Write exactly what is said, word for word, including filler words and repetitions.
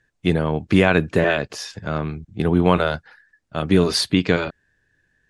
you know, be out of debt. Um, you know, we want to uh, be able to speak a